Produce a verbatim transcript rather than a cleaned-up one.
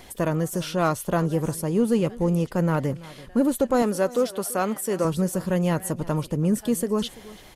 стороны США, стран Евросоюза, Японии и Канады. Мы выступаем за то, что санкции должны сохраняться, потому что Минские соглашения